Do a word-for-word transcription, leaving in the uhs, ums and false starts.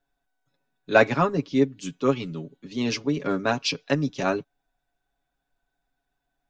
La grande équipe du Torino vient jouer un match amical